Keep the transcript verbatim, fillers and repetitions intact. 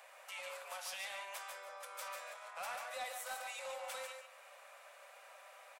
Тих машин опять забьем мы.